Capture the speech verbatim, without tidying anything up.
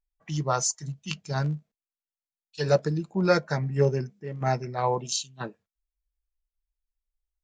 Narrativas critican que la película cambió del tema de la original.